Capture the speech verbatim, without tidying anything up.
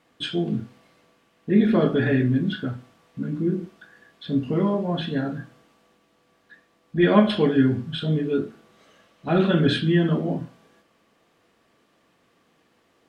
troen. Ikke for at behage mennesker, men Gud, som prøver vores hjerte. Vi optrådte jo, som I ved, aldrig med smirrende ord,